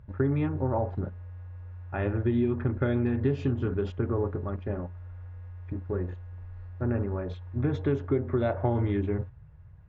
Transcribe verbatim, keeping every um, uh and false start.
Premium or Ultimate. I have a video comparing the additions of Vista. Go look at my channel, if you please. But anyways, Vista's good for that home user.